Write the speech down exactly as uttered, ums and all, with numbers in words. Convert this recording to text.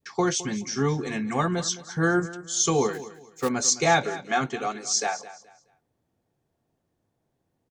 horseman drew an enormous curved sword from a scabbard mounted on his saddle.